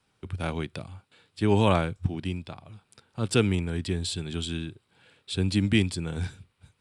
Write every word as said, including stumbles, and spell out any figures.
也不太会打。结果后来普丁打了，他证明了一件事呢，就是神经病只能